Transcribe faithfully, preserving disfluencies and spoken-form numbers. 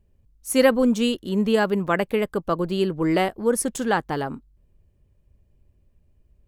சிரபுஞ்சி இந்தியாவின் வடகிழக்குப் பகுதியில் உள்ள ஒரு சுற்றுலாத் தலம்.